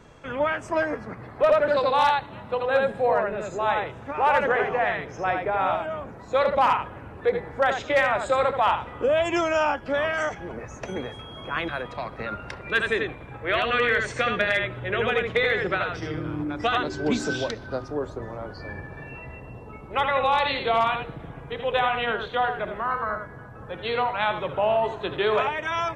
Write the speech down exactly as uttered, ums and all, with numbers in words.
Wesley. Look, there's a lot to live for in this life. A lot of great things, like uh, soda pop. Big fresh can of soda pop. They do not care. Give me this, give me this. I know how to talk to him. Listen, we all know you're a scumbag, and nobody cares about you. That's, but that's, worse than what, that's worse than what I was saying. I'm not going to lie to you, Don. People down here are starting to murmur that you don't have the balls to do it. I know.